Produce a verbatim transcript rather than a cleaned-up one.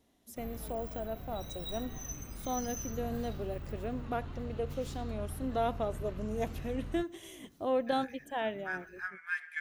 Seni sol tarafa atarım. Sonra fili önüne bırakırım. Baktım bir de koşamıyorsun, daha fazla bunu yaparım. Oradan biter yani.